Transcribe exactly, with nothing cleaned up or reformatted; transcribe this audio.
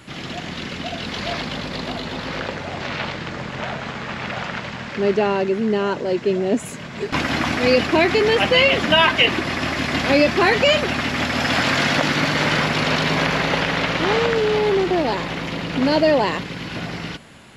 My dog is not liking this. Are you parking this I thing? Think it's knocking. Are you parking? Oh, another lap. Another lap.